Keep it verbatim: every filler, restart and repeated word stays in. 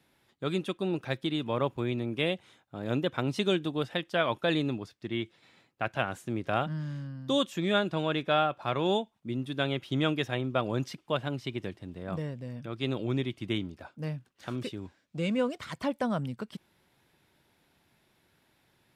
여긴 조금 갈 길이 멀어 보이는 게 연대 방식을 두고 살짝 엇갈리는 모습들이 나타났습니다. 음. 또 중요한 덩어리가 바로 민주당의 비명계 사 인방 원칙과 상식이 될 텐데요. 네네. 여기는 오늘이 디데이입니다. 네. 잠시 후. 네 명이 다 탈당합니까?